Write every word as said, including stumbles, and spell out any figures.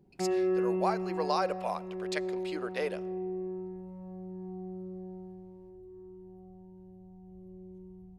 that are widely relied upon to protect computer data.